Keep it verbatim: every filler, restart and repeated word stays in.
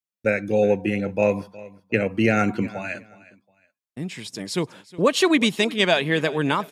that goal of being above, you know, beyond compliant. Interesting. So what should we be thinking about here that we're not